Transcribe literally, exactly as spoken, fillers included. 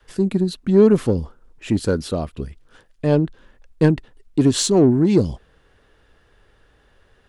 "I think it is beautiful," she said softly, and, and it is so real."